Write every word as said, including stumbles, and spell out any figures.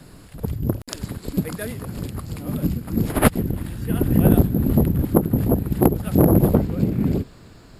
Interdit. Ah ouais. Voilà.